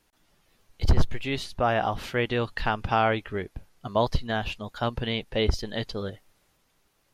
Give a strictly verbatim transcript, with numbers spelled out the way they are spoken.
It is produced by Alfredo Campari Group, a multinational company based in Italy.